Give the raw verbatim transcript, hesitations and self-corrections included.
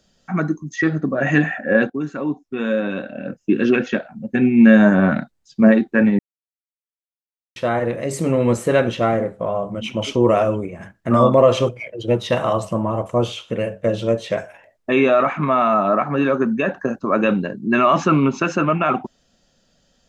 احمد دي كنت شايفها تبقى حلو آه، كويسه قوي في آه، في اشغال شقه مكان آه، اسمها ايه التانية. مش عارف اسم الممثلة، مش عارف، اه مش مشهورة قوي يعني. انا اول اه مرة اشوف اشغال شقة اصلا، ما اعرفهاش غير في اشغال شقة. هي رحمه رحمه دي لو كانت جت كانت هتبقى جامده، لان اصلا المسلسل مبني على